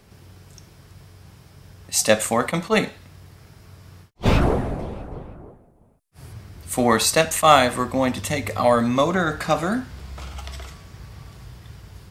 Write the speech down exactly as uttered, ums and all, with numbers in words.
Step four complete. For step five, we're going to take our motor cover